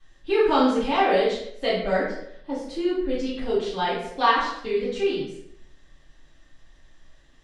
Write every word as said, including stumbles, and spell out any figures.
"Here comes a carriage," said Bert, as two pretty coach lights flashed through the trees.